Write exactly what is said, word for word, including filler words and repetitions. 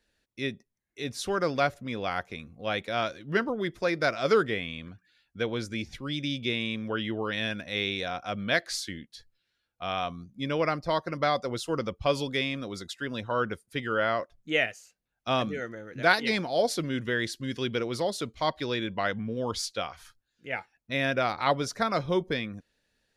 it it sort of left me lacking. Like, uh, remember we played that other game that was the three D game where you were in a uh, a mech suit. Um, you know what I'm talking about? That was sort of the puzzle game that was extremely hard to figure out. Yes. Um, I do remember that. That yeah. game also moved very smoothly, but it was also populated by more stuff. Yeah. And uh, I was kind of hoping